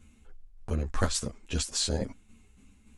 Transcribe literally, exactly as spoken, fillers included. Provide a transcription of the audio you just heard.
but impress them just the same.